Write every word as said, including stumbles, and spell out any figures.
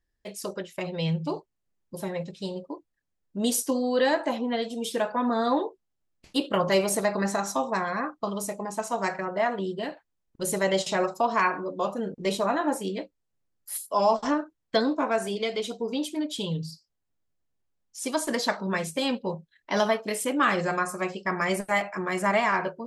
de sopa de fermento, o fermento químico, mistura, termina ali de misturar com a mão e pronto. Aí você vai começar a sovar. Quando você começar a sovar, que ela der a liga, você vai deixar ela forrada, bota, deixa lá na vasilha, forra, tampa a vasilha, deixa por vinte minutinhos. Se você deixar por mais tempo, ela vai crescer mais, a massa vai ficar mais, mais areada por